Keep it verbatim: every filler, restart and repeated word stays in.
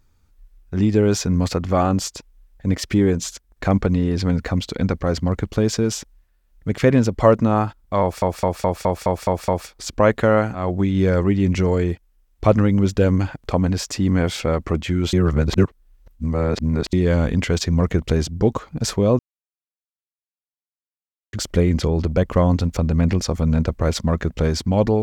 leaders and most advanced and experienced companies when it comes to enterprise marketplaces. McFadyen is a partner of of of of of of, of, of Spryker. Uh, we uh, really enjoy partnering with them. Tom and his team have uh, produced a uh, interesting marketplace book as well. Explains all the background and fundamentals of an enterprise marketplace model.